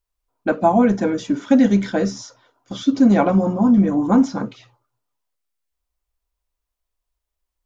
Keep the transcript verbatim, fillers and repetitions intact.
La parole est à Monsieur Frédéric Reiss, pour soutenir l'amendement numéro vingt-cinq.